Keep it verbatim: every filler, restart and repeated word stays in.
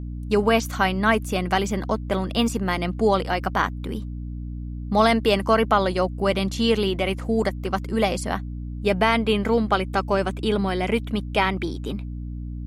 ja West High Knightsien välisen ottelun ensimmäinen puoliaika päättyi. Molempien koripallojoukkueiden cheerleaderit huudattivat yleisöä, ja bändin rumpalit takoivat ilmoille rytmikkään biitin.